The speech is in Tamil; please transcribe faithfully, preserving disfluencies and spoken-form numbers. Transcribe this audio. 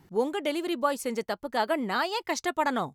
உங்க டெலிவரி பாய் செஞ்ச தப்புக்காக நான் ஏன் கஷ்டப்படணும்?